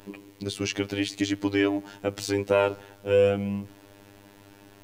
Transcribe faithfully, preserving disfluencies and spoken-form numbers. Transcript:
das suas características e podê-lo apresentar um,